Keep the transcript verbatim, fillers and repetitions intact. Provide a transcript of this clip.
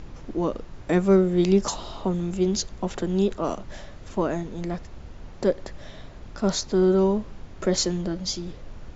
were ever really convinced of the need uh, for an elected custodial presidency.